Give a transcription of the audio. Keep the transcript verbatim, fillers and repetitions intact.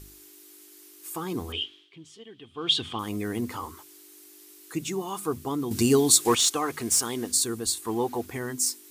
Finally, consider diversifying your income. Could you offer bundle deals or start a consignment service for local parents?